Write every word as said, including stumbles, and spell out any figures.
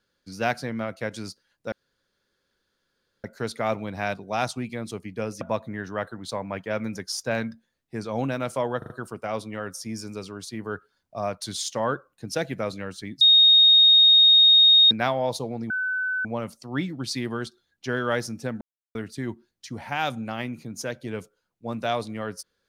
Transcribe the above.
exact same amount of catches that Chris Godwin had last weekend. So if he does the Buccaneers record, we saw Mike Evans extend his own N F L record for thousand yard seasons as a receiver uh, to start consecutive thousand yard seasons. And now also only one of three receivers, Jerry Rice and Tim Brother too, to have nine consecutive one thousand yards